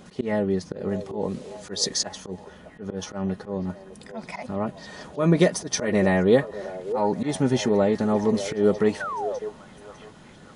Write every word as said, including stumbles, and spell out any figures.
key areas that are important for a successful reverse round a corner. Okay. All right. When we get to the training area, I'll use my visual aid and I'll run through a brief